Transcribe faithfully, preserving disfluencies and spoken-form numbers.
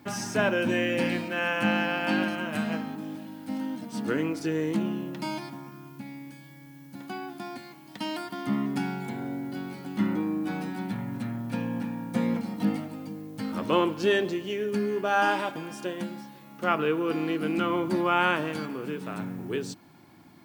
Saturday night, Springsteen. I bumped into you by happenstance. Probably wouldn't even know who I am, but if I whisper